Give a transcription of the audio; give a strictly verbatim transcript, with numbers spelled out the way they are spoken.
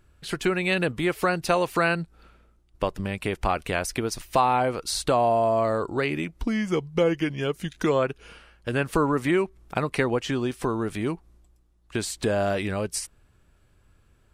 Thanks for tuning in, and be a friend, tell a friend about the Man Cave Podcast. Give us a five-star rating. Please, I'm begging you if you could. And then for a review, I don't care what you leave for a review. Just, uh, you know, it's